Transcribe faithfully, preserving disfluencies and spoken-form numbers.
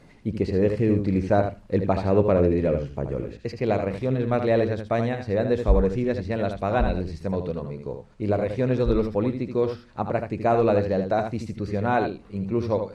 y que se deje de utilizar el pasado para dividir a los españoles. Es que las regiones más leales a España se vean desfavorecidas y sean las paganas del sistema autonómico. Y las regiones donde los políticos han practicado la deslealtad institucional, incluso